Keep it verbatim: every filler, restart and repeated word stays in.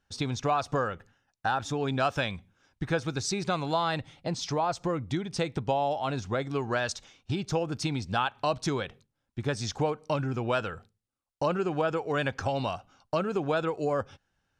Stephen Strasburg, absolutely nothing. Because with the season on the line and Strasburg due to take the ball on his regular rest, he told the team he's not up to it because he's, quote, under the weather. Under the weather or in a coma. Under the weather or